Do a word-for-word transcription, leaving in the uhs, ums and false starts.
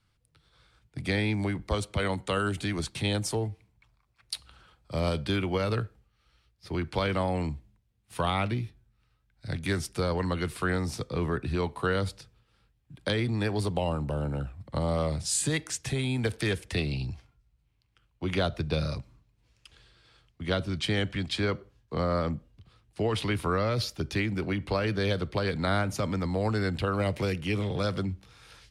The game we were supposed to play on Thursday was canceled uh, due to weather. So we played on Friday against uh, one of my good friends over at Hillcrest. Aiden, it was a barn burner. Uh, sixteen to fifteen. We got the dub. We got to the championship. Uh, fortunately for us, the team that we played, they had to play at nine something in the morning and turn around and play again at eleven